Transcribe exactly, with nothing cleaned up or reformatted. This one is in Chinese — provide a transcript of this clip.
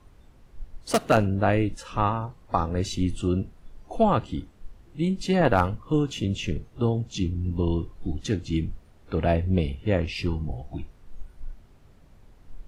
撒旦来查房的时阵，看去恁这人好亲像拢真无负责任，就来骂遐小魔鬼。